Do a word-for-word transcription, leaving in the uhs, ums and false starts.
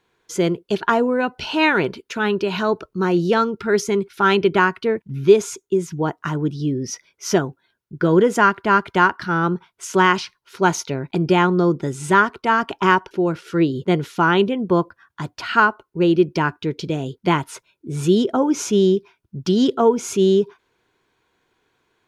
If I were a parent trying to help my young person find a doctor, this is what I would use. So go to ZocDoc.com slash Fluster and download the ZocDoc app for free. Then find and book a top-rated doctor today. That's Z O C D O C